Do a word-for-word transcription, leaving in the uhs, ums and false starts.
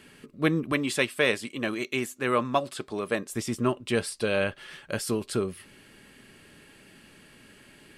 When when you say fairs, you know, it is there are multiple events. This is not just a, a sort of